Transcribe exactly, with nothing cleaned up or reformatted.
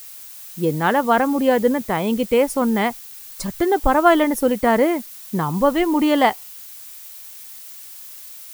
என்னால வர முடியாதுன்னு தயங்கிட்டே சொன்னேன். சட்டுன்னு பரவாயில்லன்னு சொல்லிட்டாரு. நம்பவே முடியல.